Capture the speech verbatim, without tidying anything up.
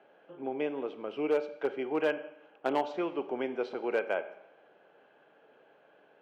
En tot moment les mesures que figuren en el seu document de seguretat.